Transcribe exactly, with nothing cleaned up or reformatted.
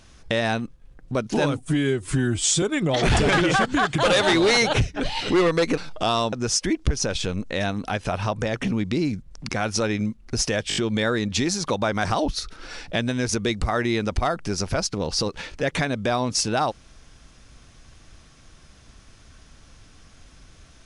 And but then well, if, you, if you're sitting all the time, you should be in control. But every week we were making um, the street procession, and I thought, how bad can we be? God's letting the statue of Mary and Jesus go by my house. And then there's a big party in the park. There's a festival. So that kind of balanced it out.